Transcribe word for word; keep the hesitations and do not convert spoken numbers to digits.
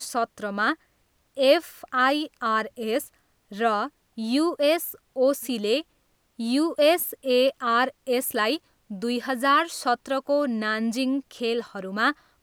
सत्रमा एफआइआरएस र युएसओसीले युएसएआरएसलाई दुई हजार सत्रको नान्जिङ खेलहरूमा